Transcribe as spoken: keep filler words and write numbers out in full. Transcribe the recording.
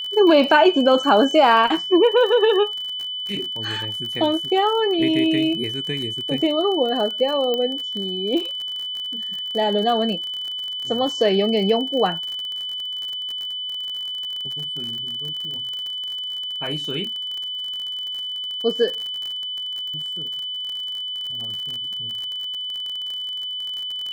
那尾巴一直都朝下、啊。哦，原来是这样子。好笑啊你！对对对，也是对，也是对。你问我好笑的问题。来，轮到我问你，什么水永远用不完？什么水永远用不完？海水？不是。不是。啊，